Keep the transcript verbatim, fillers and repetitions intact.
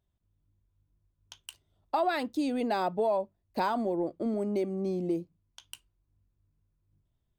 Ọnwa nke iri na abụọ ka a mụrụ ụmụnne m niile.